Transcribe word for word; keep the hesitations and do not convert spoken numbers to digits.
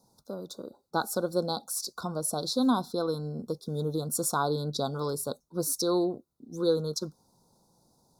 Very true. That's sort of the next conversation I feel in the community and society in general, is that we still really need to